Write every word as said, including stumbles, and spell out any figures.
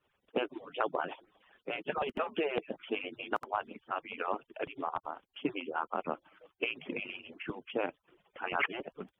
ကိုရောက်ပါတယ်အဲကျွန်တော်ရောက်တဲ့အခြေအနေတော့ဝါနေစားပြီးတော့အဲ့ဒီမှာဖြစ်နေတာကတော့ဒိန်းစီဖြိုဖျက်ထားရတယ်